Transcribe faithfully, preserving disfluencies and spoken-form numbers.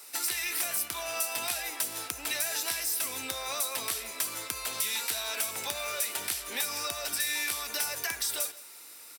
Тихо спой нежной струной, гитара пой мелодию, да так, что